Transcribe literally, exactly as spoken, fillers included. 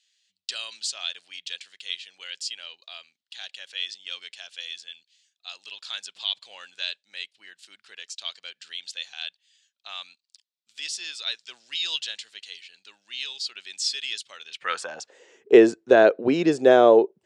dumb side of weed gentrification, where it's, you know, um, cat cafes and yoga cafes and uh, little kinds of popcorn that make weird food critics talk about dreams they had. Um, this is I, the real gentrification, the real sort of insidious part of this process, is that weed is now